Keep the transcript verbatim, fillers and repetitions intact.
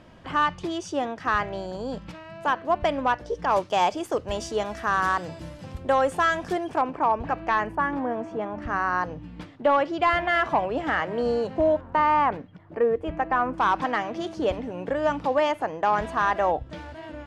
ธาตุที่เชียงคานนี้จัดว่าเป็นวัดที่เก่าแก่ที่สุดในเชียงคานโดยสร้างขึ้นพร้อมๆกับการสร้างเมืองเชียงคานโดยที่ด้านหน้าของวิหารมีรูปแต้มหรือจิตรกรรมฝาผนังที่เขียนถึงเรื่องพระเวสสันดรชาดก